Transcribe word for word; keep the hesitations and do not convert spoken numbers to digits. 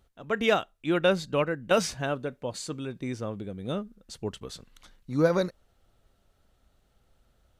But yeah, your does, daughter does have that possibilities of becoming a sports person. You have an